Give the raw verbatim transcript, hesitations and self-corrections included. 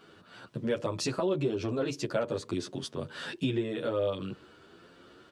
Например, там, психология, журналистика, ораторское искусство. Или... Э,